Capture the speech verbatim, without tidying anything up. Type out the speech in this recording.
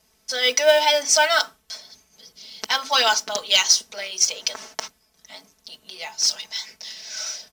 So go ahead and sign up. And before you ask about, yes, Blade's taken. And yeah, sorry man.